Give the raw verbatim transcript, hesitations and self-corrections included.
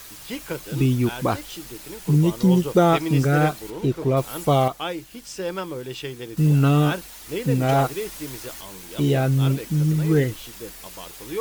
Büyük bak. Nikinita nga iklafa ay hiç sevmem öyle şeyleri diyenler neyle mücadele ettiğimizi anlayamayanlar ve kadına yönelik şiddet abartılıyor.